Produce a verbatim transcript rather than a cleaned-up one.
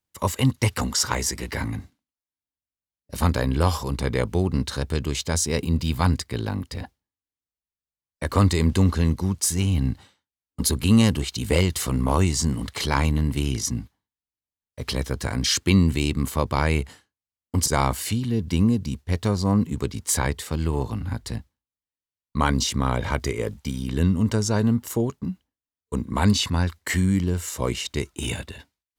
auf Entdeckungsreise gegangen. Er fand ein Loch unter der Bodentreppe, durch das er in die Wand gelangte. Er konnte im Dunkeln gut sehen, und so ging er durch die Welt von Mäusen und kleinen Wesen. Er kletterte an Spinnweben vorbei und sah viele Dinge, die Pettersson über die Zeit verloren hatte. Manchmal hatte er Dielen unter seinen Pfoten und manchmal kühle, feuchte Erde.